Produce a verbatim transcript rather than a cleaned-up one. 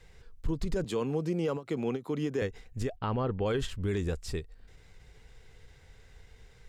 প্রতিটা জন্মদিনই আমাকে মনে করিয়ে দেয় যে আমার বয়স বেড়ে যাচ্ছে।